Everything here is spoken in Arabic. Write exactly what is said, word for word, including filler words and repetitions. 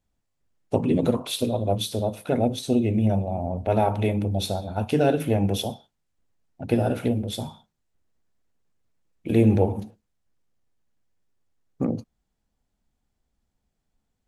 طب ليه ما جربتش تلعب ألعاب ستوري؟ على فكرة ألعاب ستوري جميلة. أنا بلعب ليمبو مثلا، أكيد عارف ليمبو صح؟ أكيد عارف ليمبو صح؟ ليمبو.